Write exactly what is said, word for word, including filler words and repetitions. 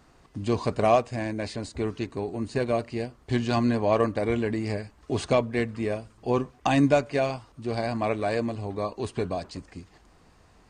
जो खतरात हैं national security को, उनसे आगाह किया। फिर जो हमने वार ऑन टेरर लड़ी है उसका अपडेट दिया और आइंदा क्या जो है हमारा लाए अमल होगा उस पर बातचीत की।